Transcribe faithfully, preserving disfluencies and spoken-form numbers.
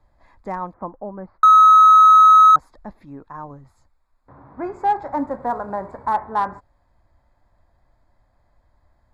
down from almost just a few hours. Research and development at Labs